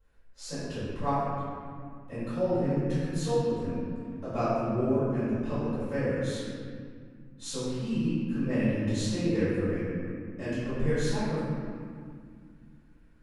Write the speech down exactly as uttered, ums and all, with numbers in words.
sent to the prophet, and called him to consult with him about the war and the public affairs. So he commanded him to stay there for him, and to prepare sacrifice.